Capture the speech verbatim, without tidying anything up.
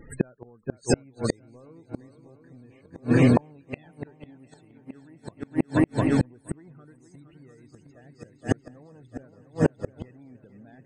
dot org receives a low, reasonable commission only after you receive your refund. With three hundred C P As and tax experts, no one is better at getting you the max